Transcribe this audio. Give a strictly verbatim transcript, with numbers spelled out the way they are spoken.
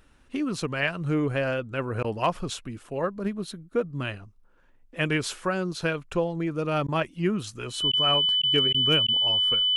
He was a man who had never held office before, but he was a good man, and his friends have told me that I might use this without giving them offense.